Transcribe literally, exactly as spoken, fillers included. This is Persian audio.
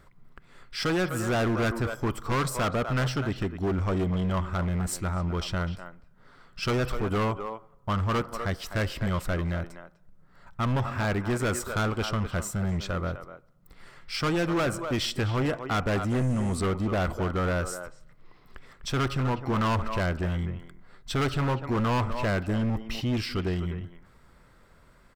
شاید ضرورت خودکار سبب نشده که گلهای مینا همه مثل هم باشند. شاید خدا آنها را تک تک می آفریند، اما هرگز از خلقشان خسته نمی شود. شاید او از اشتهای ابدی نوزادی برخوردار است. چرا که ما گناه کرده ایم، چرا که ما گناه کرده ایم و پیر شده ایم.